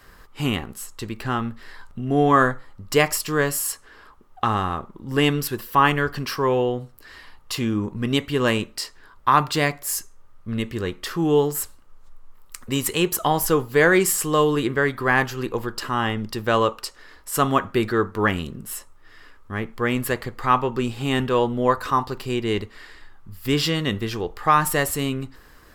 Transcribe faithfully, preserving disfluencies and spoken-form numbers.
hands, to become more dexterous, uh, limbs with finer control, to manipulate objects, manipulate tools. These apes also very slowly and very gradually over time developed somewhat bigger brains, right? Brains that could probably handle more complicated vision and visual processing.